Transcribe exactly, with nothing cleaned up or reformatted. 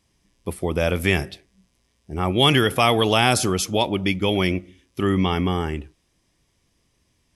before that event. And I wonder if I were Lazarus, what would be going through my mind.